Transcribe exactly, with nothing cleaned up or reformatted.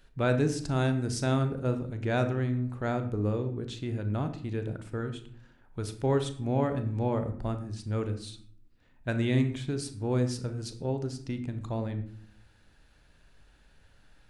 By this time the sound of a gathering crowd below, which he had not heeded at first, was forced more and more upon his notice, and the anxious voice of his oldest deacon calling,